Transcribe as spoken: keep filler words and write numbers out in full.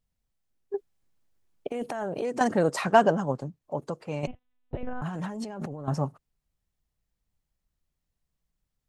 일단, 일단 그래도 자각은 하거든. 어떻게 내가 한, 한 시간 보고 나서